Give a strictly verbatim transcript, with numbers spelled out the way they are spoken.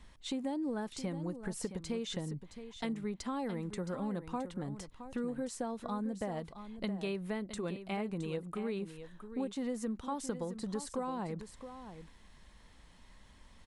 She then left she him then with left precipitation, him with precipitation and retiring and to her own apartment, apartment threw herself, threw on, the herself on the bed and gave vent and to an agony of grief, grief, which it is impossible, it is impossible to describe. To describe.